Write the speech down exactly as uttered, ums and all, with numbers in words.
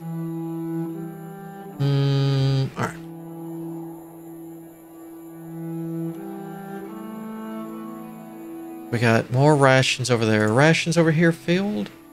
Mm, all right. We got more rations over there. Rations over here filled?